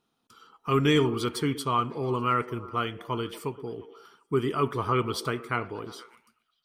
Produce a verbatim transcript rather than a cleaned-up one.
O'Neal was a two-time All-American playing college football with the Oklahoma State Cowboys.